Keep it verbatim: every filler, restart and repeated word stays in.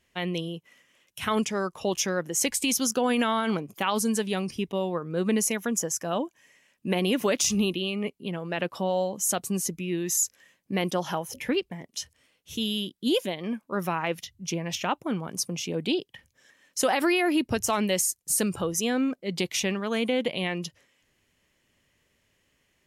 And the counterculture of the sixties was going on when thousands of young people were moving to San Francisco, many of which needing, you know, medical, substance abuse, mental health treatment. He even revived Janis Joplin once when she O D'd. So every year he puts on this symposium, addiction related, and